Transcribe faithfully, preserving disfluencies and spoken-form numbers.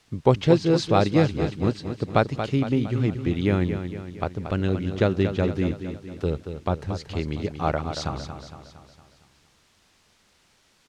بۄچھِ حض ٲس واریاہ لٔجمٕژ تہٕ پتہٕ کھیہِ مےٚ یِہےَ بِریانی پتہٕ بنٲو یہِ جلدی جلدی تہٕ پتہٕ حض کھیہِ مےٚ یہِ آرام سان۔